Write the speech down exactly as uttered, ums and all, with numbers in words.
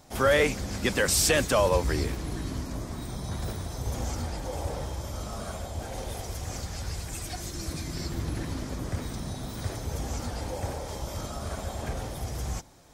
Pray, get their scent all over you.